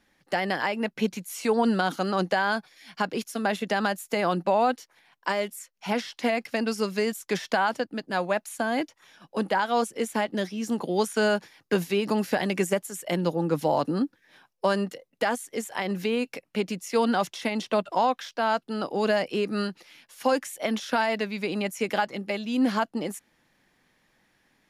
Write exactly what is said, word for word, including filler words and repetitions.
deine eigene Petition machen. Und da habe ich zum Beispiel damals Stay on Board als Hashtag, wenn du so willst, gestartet mit einer Website. Und daraus ist halt eine riesengroße Bewegung für eine Gesetzesänderung geworden. Und das ist ein Weg, Petitionen auf change punkt org starten oder eben Volksentscheide, wie wir ihn jetzt hier gerade in Berlin hatten, ins